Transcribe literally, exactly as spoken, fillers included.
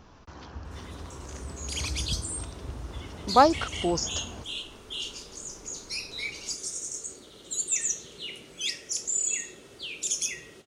Байк-пост.